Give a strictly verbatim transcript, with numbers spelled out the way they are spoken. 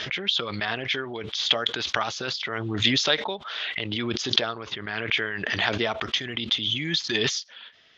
manager. So a manager would start this process during review cycle, and you would sit down with your manager and, and have the opportunity to use this